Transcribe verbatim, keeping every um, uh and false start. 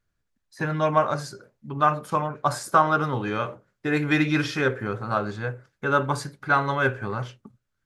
Senin normal asist, bundan sonra asistanların oluyor. Direkt veri girişi yapıyor sadece. Ya da basit planlama yapıyorlar.